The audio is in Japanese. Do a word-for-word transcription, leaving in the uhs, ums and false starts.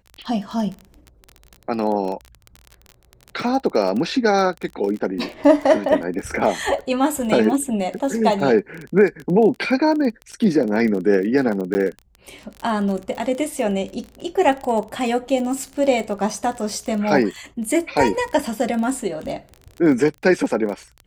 はいはい。あの、蚊とか虫が結構いたりするじゃないですか。いますね、いはい。ますね。確かに。はい。で、もう蚊がね、好きじゃないので、嫌なので、あの、で、あれですよね。い、いくらこう、蚊よけのスプレーとかしたとしても、はい。絶はい。対なんか刺されますよね。うん、絶対刺されます。